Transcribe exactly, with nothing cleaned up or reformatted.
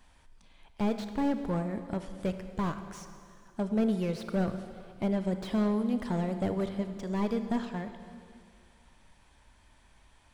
edged by a border of thick box, of many years' growth, and of a tone and color that would have delighted the heart